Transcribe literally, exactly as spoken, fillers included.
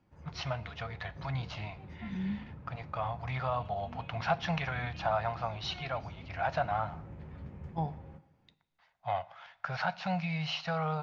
그렇지만 누적이 될 뿐이지. 음. 그러니까 우리가 뭐 보통 사춘기를 자아 형성의 시기라고 얘기를 하잖아. 어. 어, 그 사춘기 시절